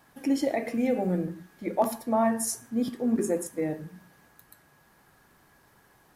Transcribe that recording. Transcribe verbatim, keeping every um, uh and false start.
Schriftliche Erklärungen, die oftmals nicht umgesetzt werden.